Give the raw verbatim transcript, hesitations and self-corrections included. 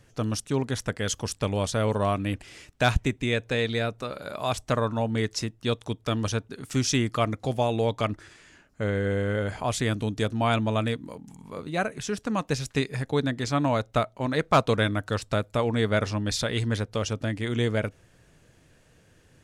tämmöistä julkista keskustelua seuraa, niin tähtitieteilijät, astronomit, sit jotkut tämmöiset fysiikan, kovan luokan öö, asiantuntijat maailmalla, niin jär, systemaattisesti he kuitenkin sanoo, että on epätodennäköistä, että universumissa ihmiset olisi jotenkin ylivertaisia